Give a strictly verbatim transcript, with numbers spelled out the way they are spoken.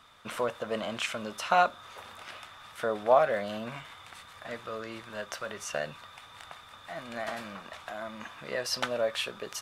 fourth of an inch from the top. For watering, I believe that's what it said. And then um, we have some little extra bits